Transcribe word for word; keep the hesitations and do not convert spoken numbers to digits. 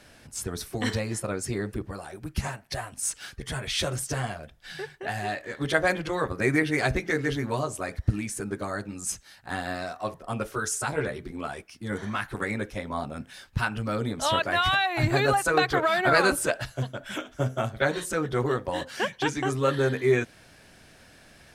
So there was four days that I was here and people were like, we can't dance. They're trying to shut us down, uh, which I found adorable. They literally, I think there literally was like police in the gardens uh, of, on the first Saturday being like, you know, the Macarena came on and pandemonium struck. Oh no, I, who let so the Macarena ador- on? I, so, I found it so adorable just because London is